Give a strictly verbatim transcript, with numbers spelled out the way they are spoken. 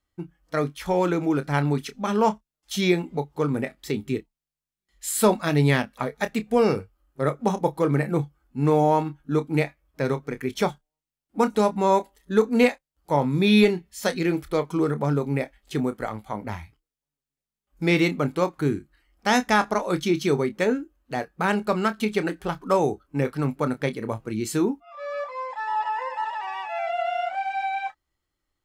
ត្រូវឈរលើមូលដ្ឋានមួយច្បាស់លាស់ជាងបុគ្គលម្នាក់ផ្សេងទៀតសូមអនុញ្ញាតឲ្យអធិពលរបស់បុគ្គលម្នាក់នោះនាំលោកអ្នកទៅរកព្រះគ្រីស្ទចុះបន្ទាប់មកលោកអ្នកក៏មានសាច់រឿងផ្ទាល់ខ្លួនរបស់លោកអ្នកជាមួយព្រះអង្គផងដែរមេរៀនបន្ទាប់គឺតើការប្រោសឲ្យជាជាអ្វីទៅដែលបានកំណត់ជាចំណុចផ្លាស់ប្ដូរនៅក្នុងពន្ធកិច្ចរបស់ព្រះយេស៊ូវ